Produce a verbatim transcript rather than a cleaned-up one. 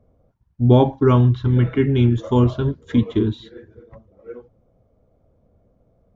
Bob Brown submitted names for some features.